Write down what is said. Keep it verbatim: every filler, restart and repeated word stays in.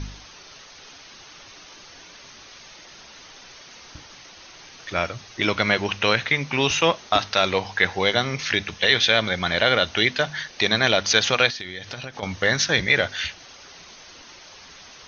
Claro. Y lo que me gustó es que incluso hasta los que juegan free to play, o sea, de manera gratuita, tienen el acceso a recibir estas recompensas y mira,